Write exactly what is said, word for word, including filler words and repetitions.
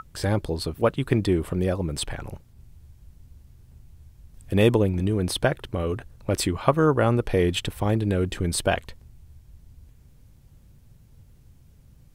Examples of what you can do from the Elements panel. Enabling the new Inspect mode lets you hover around the page to find a node to inspect.